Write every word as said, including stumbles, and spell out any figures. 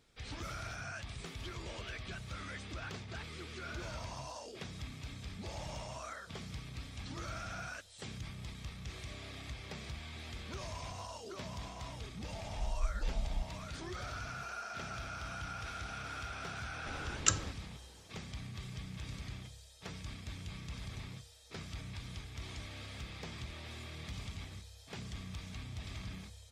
Friends, you only get the respect that you give. No more friends. No, no more, more friends.